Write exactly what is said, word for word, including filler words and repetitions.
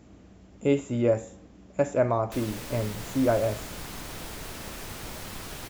A C S S M R T and C I S